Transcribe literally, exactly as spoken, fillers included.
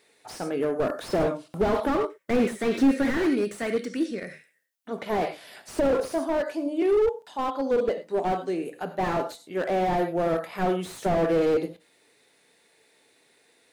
some of your work. So welcome. Thanks. Thank you for having me. Excited to be here. Okay. So Sahar, can you talk a little bit broadly about your A I work, how you started?